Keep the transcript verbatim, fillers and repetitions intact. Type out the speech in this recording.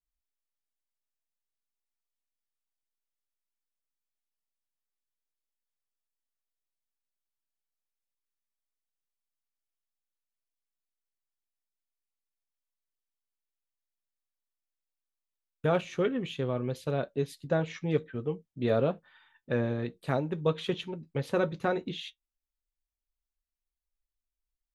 Ya şöyle bir şey var. Mesela eskiden şunu yapıyordum bir ara. Ee, kendi bakış açımı mesela bir tane iş